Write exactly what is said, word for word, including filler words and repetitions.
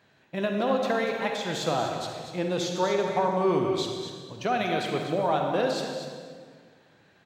In a military exercise in the Strait of Hormuz. Well, joining us with more on this